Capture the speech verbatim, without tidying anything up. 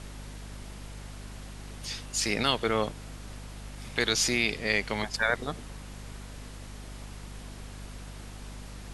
Sí, no, pero, pero sí, eh, comencé a verlo.